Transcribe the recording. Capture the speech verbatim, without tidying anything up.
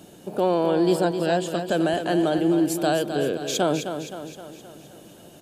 Donc, on les encourage fortement à demander au ministère de changer.